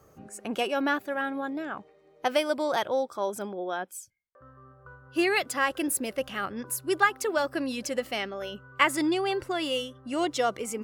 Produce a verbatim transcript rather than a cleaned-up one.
and get your mouth around one now. Available at all Coles and Woolworths. Here at Tyke and Smith Accountants, we'd like to welcome you to the family. As a new employee, your job is important.